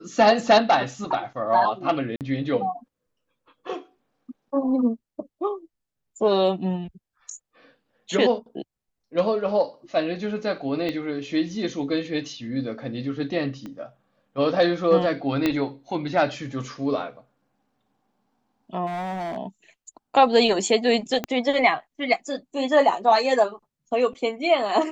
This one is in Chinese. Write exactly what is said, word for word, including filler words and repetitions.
三三百四百分啊，他们人均就，这嗯，然后然后然后反正就是在国内就是学艺术跟学体育的肯定就是垫底的，然后他就说在国内就混不下去就出来吧。哦，怪不得有些对这对这两这两这对这两专业的很有偏见啊。